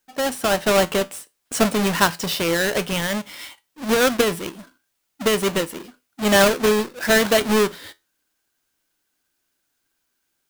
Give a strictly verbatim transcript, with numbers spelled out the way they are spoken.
this, so I feel like it's something you have to share again. You're busy, busy, busy. You know, we heard that you